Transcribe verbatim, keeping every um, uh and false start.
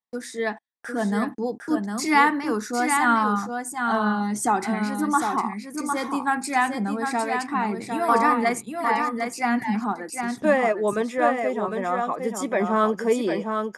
就是可能不可能治安没有说像呃小城市这么好，这些地方治安可能会稍微差一点。因为我知道你在，因为我知道你在治安挺好的，治安对我们治安非常非常好，就基本上可以